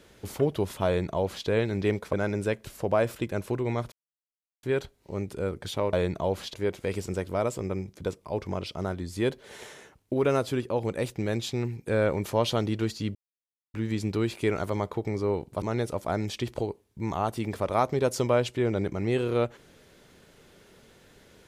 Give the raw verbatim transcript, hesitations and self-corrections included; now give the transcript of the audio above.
Fotofallen aufstellen, in dem, wenn ein Insekt vorbeifliegt, ein Foto gemacht wird und äh, geschaut wird, welches Insekt war das, und dann wird das automatisch analysiert. Oder natürlich auch mit echten Menschen äh, und Forschern, die durch die Blühwiesen durchgehen und einfach mal gucken, so was man jetzt auf einem stichprobenartigen Quadratmeter zum Beispiel, und dann nimmt man mehrere